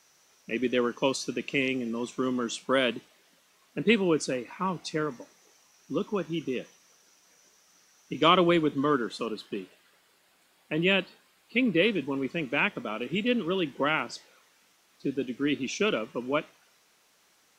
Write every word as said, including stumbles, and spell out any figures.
Maybe they were close to the king and those rumors spread. And people would say, how terrible. Look what he did. He got away with murder, so to speak. And yet, King David, when we think back about it, he didn't really grasp to the degree he should have of what